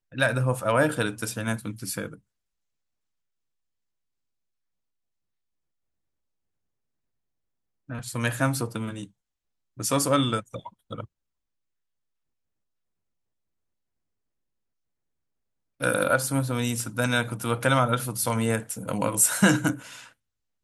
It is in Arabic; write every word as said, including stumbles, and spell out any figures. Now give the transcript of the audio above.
لا ده هو في اواخر التسعينات وانت سابق. ألف وتسعمية وخمسة وتمانين. بس هو سؤال صعب بصراحة. آه، ألف وتسعمية وتمانين، صدقني انا كنت بتكلم على ألف وتسعمية لا مؤاخذة.